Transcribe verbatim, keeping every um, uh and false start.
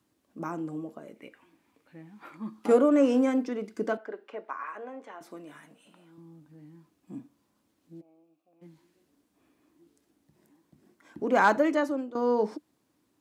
마흔 넘어가야 돼요. 그래요? 결혼의 인연줄이 그닥 그렇게 많은 자손이 아니에요. 어, 그래요? 응. 네. 우리 아들 자손도